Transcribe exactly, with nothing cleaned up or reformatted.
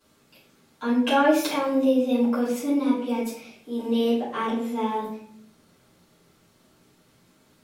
Ond does ganddi ddim gwrthwynebiad i neb arddel